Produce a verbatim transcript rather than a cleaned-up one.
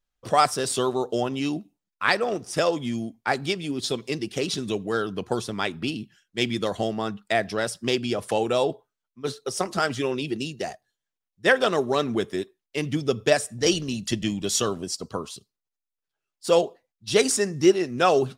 process server on you, I don't tell you, I give you some indications of where the person might be. Maybe their home address, maybe a photo. But sometimes you don't even need that. They're going to run with it and do the best they need to do to service the person. So Jason didn't know